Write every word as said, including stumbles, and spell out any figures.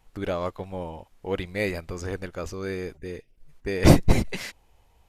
duraba como hora y media, entonces en el caso de, de, de,